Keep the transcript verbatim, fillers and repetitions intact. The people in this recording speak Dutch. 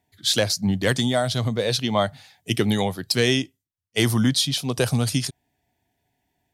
slechts nu dertien jaar zeg maar, bij Esri, maar ik heb nu ongeveer twee evoluties van de technologie